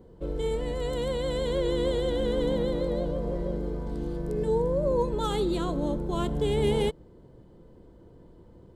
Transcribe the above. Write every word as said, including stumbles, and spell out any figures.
Nu mai iau o poate